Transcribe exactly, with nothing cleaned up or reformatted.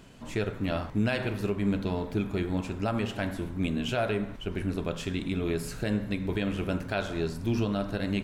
sierpnia. Najpierw zrobimy to tylko i wyłącznie dla mieszkańców gminy Żary, żebyśmy zobaczyli, ilu jest chętnych, bo wiem, że wędkarzy jest dużo na terenie